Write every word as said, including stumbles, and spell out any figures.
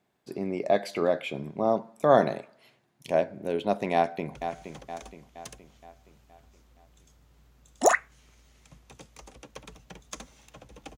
in the x direction? Well, there aren't any. Okay, there's nothing acting, acting, acting, acting, acting, acting, acting.